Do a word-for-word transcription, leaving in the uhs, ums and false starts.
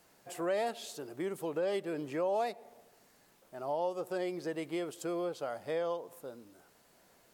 to rest and a beautiful day to enjoy, and all the things that He gives to us, our health and